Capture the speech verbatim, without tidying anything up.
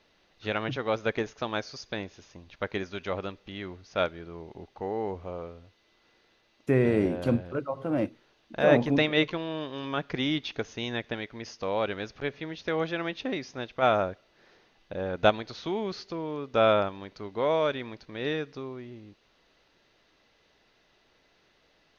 Geralmente eu gosto daqueles que são mais suspense, assim. Tipo aqueles do Jordan Peele, sabe? Do o Corra. Sei, que é muito legal também. É, Então, que com- tem meio que um- uma crítica, assim, né? Que tem meio que uma história mesmo. Porque filme de terror geralmente é isso, né? Tipo, ah, é, dá muito susto, dá muito gore, muito medo e.